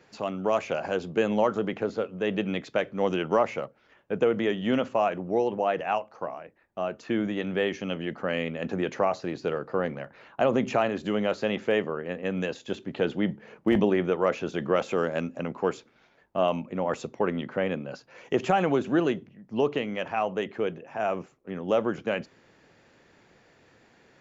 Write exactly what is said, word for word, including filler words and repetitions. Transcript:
on Russia has been largely because they didn't expect, nor did Russia, that there would be a unified worldwide outcry uh, to the invasion of Ukraine and to the atrocities that are occurring there. I don't think China is doing us any favor in, in this, just because we we believe that Russia is aggressor, and and of course, um, you know, are supporting Ukraine in this. If China was really looking at how they could have, you know, leverage the United States